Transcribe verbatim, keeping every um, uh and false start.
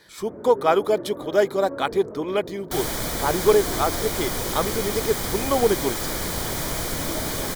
সূক্ষ্ম কারুকার্য খোদাই করা কাঠের দোলনাটির উপর কারিগরের কাজ দেখে আমি তো নিজেকে ধন্য মনে করেছি।